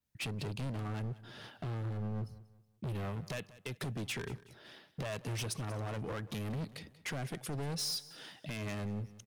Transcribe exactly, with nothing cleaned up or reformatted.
should dig in on, um, you know, that it could be true, that there's just not a lot of organic traffic for this, and